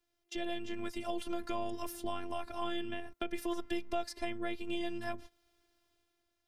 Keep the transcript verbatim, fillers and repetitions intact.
jet engine with the ultimate goal of flying like Iron Man. But before the big bucks came raking in, how